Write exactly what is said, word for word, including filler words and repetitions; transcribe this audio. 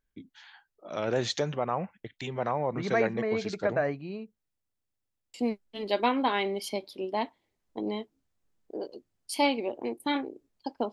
Resistance बनाऊं, एक team बनाऊं और Peki उनसे bak लड़ने की isme एक कोशिश dikkat करूं? आएगी. Düşününce ben de aynı şekilde hani e, şey gibi hani sen takıl.